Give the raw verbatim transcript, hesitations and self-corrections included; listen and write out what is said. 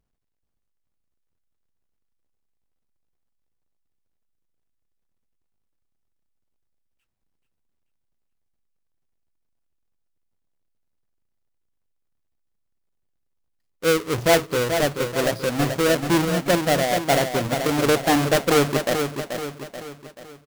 Eh, exacto, exacto, que la zona sea fílmica para, para que no genere tanta preocupación.